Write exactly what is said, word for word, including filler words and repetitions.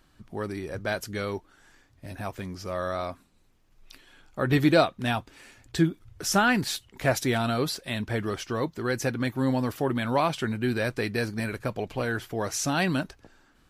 where the at-bats go and how things are uh, are divvied up. Now, to sign Castellanos and Pedro Strop, the Reds had to make room on their forty-man roster, and to do that, they designated a couple of players for assignment